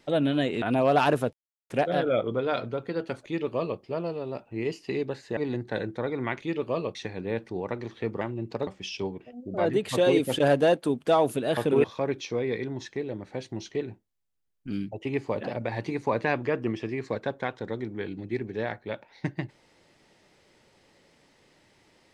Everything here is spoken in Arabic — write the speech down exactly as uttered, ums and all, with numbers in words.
على إن أنا أنا ولا عارف لا، أترقّى. لأ، ب لأ، ده كده تفكير غلط، لا، لا، لا، لأ، هيئست إيه بس يا راجل أنت أنت راجل معاك تفكير غلط، شهادات وراجل خبرة، يا عم أنت راجل في الشغل، وبعدين أديك شايف خطوتك شهادات وبتاع وفي الآخر. خطوتك اتأخرت شوية، إيه المشكلة؟ ما فيهاش مشكلة، إمم. هتيجي في وقتها ب هتيجي في وقتها بجد، مش هتيجي في وقتها بتاعة الراجل ب المدير بتاعك لأ.